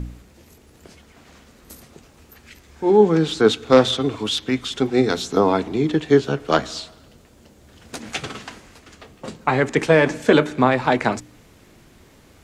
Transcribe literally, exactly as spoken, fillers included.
Who is this person who speaks to me as though I needed his advice? I have declared Philip my High Council.